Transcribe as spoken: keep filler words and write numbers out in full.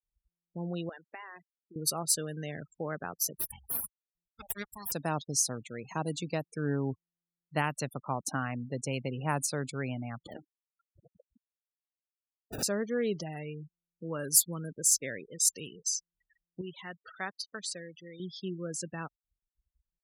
when we went back, he was also in there for about six days. Talked about his surgery. How did you get through that difficult time, the day that he had surgery and after? Surgery day was one of the scariest days. We had prepped for surgery. He was about